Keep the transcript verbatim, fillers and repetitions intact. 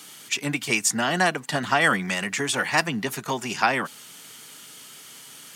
which indicates nine out of ten hiring managers are having difficulty hiring.